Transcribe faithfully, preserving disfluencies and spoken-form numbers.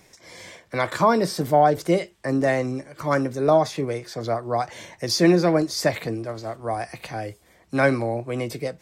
And I kind of survived it. And then kind of the last few weeks, I was like, right. As soon as I went second, I was like, right, okay, no more. We need to get